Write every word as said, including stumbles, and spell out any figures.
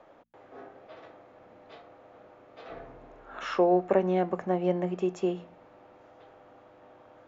шоу про необыкновенных детей